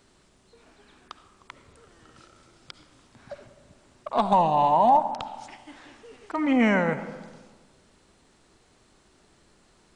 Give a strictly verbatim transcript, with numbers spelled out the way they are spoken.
Aw, come here.